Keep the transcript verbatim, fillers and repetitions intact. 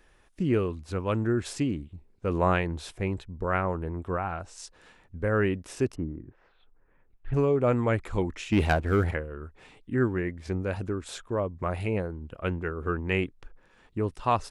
Fields of undersea, the lines faint brown in grass, buried cities. Pillowed on my coat she had her hair, earwigs in the heather scrub, my hand under her nape. You'll toss